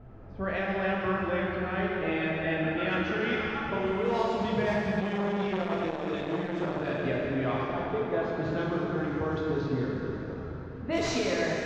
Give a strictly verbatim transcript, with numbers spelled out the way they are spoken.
For Adam Lambert later tonight and, and Neon Tree, but we will also be back to do the, uh, the, the New Year's event. Yeah, to be awesome. I think that's December thirty-first this year. This year.